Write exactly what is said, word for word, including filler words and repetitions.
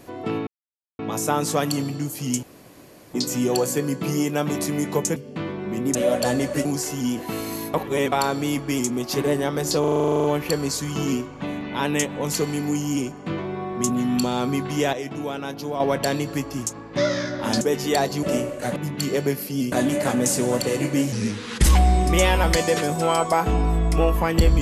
Masanso anyim dufi. Inti ya wasemi pie na mitumi kope. Mini me odani pengusi. Okwe ba mi be me chere nyame se wonhwe me so yi. Ane onso mi mu yi. Mini ma mi bia edu anajo awadani peti. Anbeji ajuke ka bibi ebe fie. Alika me se wo deribe yi. Me ana me de me ho aba. Mo fanye